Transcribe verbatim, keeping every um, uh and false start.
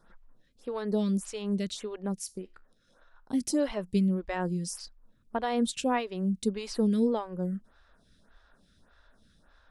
he went on, seeing that she would not speak. "I too have been rebellious, but I am striving to be so no longer.